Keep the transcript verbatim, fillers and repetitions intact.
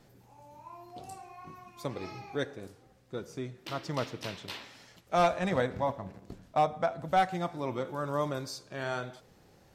Somebody, Rick did. Good, see? Not too much attention. Uh, anyway, welcome. Uh, ba- backing up a little bit, we're in Romans, and